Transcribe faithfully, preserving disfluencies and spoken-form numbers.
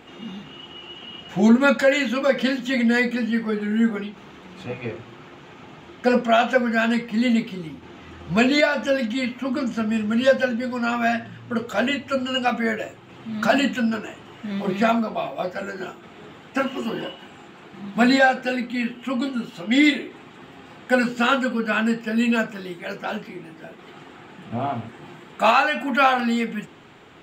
फूल में कड़ी सुबह खिलची कि नहीं खिलची कोई जरूरी को नहीं। सही है। कल प्रातः को जाने खिली नहीं खिली। मलियाचल की सुगंध समीर, मलियाचल भी को नाम है पर खाली चंदन का पेड़ है, खाली चंदन है और शाम का भाव चले जा तरपत हो जाता। मलियाचल की सुगंध समीर कल सांझ को जाने चली ना चली, कल साल चीने चली। काल कुटार लिए